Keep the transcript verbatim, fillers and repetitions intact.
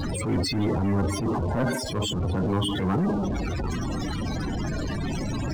Swydd ti am werthu popeth dros y bythefnos gyfan.